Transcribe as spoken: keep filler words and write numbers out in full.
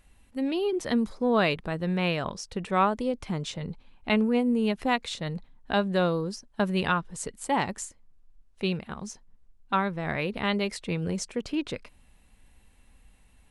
The means employed by the males to draw the attention and win the affection of those of the opposite sex, females, are varied and extremely strategic.